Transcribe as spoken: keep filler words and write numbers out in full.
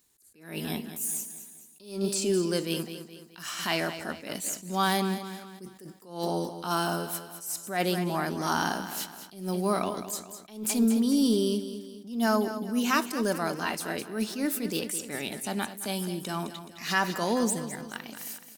experience into living a higher purpose, one with the goal of spreading more love in the world. And to me, you know, we have to live our lives, right? We're here for the experience. I'm not saying you don't have goals in your life,